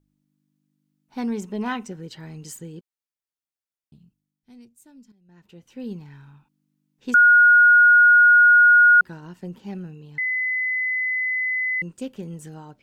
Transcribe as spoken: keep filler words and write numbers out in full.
Henry's been actively trying to sleep, and it's sometime after three now. He's off and chamomile. Dickens of all people.